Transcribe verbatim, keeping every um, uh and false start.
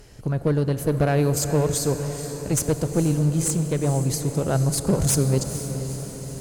come quello del febbraio scorso rispetto a quelli lunghissimi che abbiamo vissuto l'anno scorso invece.